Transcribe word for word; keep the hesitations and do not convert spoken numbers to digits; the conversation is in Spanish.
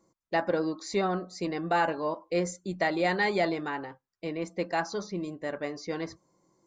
La producción, sin embargo, es italiana y alemana, en este caso sin intervención española.